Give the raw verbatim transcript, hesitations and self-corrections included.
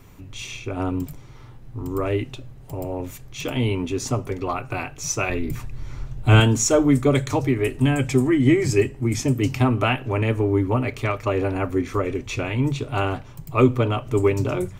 um, rate of change or something like that. Save. And so we've got a copy of it. Now to reuse it, we simply come back whenever we want to calculate an average rate of change, uh, open up the window,